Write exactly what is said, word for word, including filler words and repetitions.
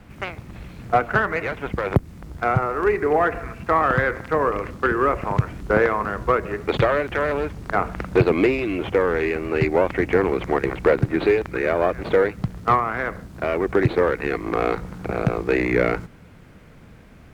Uh, Kermit. Yes, Mister President. Uh, to read the Washington Star editorial is pretty rough on us today on our budget. The Star editorial is? Yeah. There's a mean story in the Wall Street Journal this morning, Mister President. Did you see it? The Al Otten story? No, I haven't. Uh, we're pretty sore at him. Uh, uh, the... Uh,